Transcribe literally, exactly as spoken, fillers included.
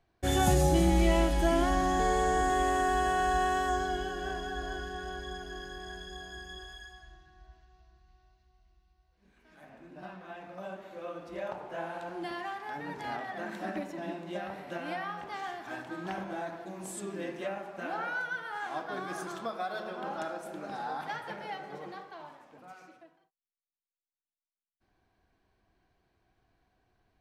Aku sudah daftar. Apa ini sistem karena jauh karena sudah. Tapi aku senang tahu.